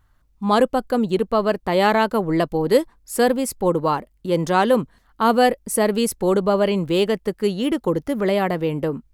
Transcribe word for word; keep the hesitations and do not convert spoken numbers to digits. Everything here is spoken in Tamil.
மறுபக்கம் இருப்பவர் தயாராக உள்ளபோது சர்வீஸ் போடுவார், என்றாலும் அவர் சர்வீஸ் போடுபவரின் வேகத்துக்கு ஈடுகொடுத்து விளையாட வேண்டும்.